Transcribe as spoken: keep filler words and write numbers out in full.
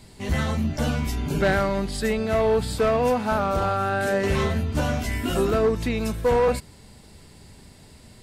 bouncing oh so high, floating for